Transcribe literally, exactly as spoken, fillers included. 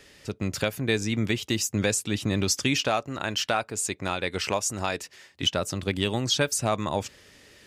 Ein Treffen der sieben wichtigsten westlichen Industriestaaten ein starkes Signal der Geschlossenheit. Die Staats- und Regierungschefs haben auf